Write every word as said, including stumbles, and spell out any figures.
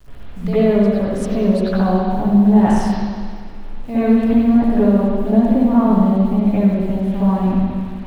There was what scales call unrest. Everything let go, nothing holding and everything flying.